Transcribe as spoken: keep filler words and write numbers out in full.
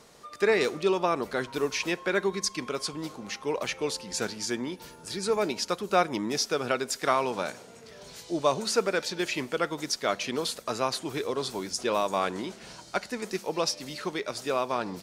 které je udělováno každoročně pedagogickým pracovníkům škol a školských zařízení zřizovaných statutárním městem Hradec Králové. V úvahu se bere především pedagogická činnost a zásluhy o rozvoj vzdělávání, aktivity v oblasti výchovy a vzdělávání